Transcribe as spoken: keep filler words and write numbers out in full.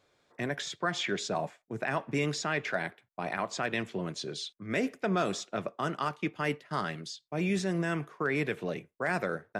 and express yourself without being sidetracked by outside influences. Make the most of unoccupied times by using them creatively rather than